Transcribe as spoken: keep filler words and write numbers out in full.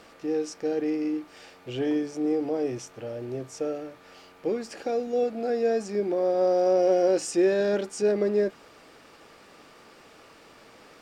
Те скорей жизни моей странница, пусть холодная зима сердце мне